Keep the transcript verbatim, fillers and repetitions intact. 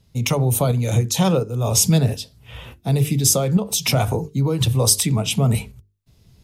Any trouble finding a hotel at the last minute, and if you decide not to travel, you won't have lost too much money.